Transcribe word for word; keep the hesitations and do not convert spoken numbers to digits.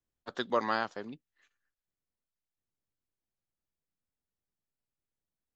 هتكبر معاها، فاهمني؟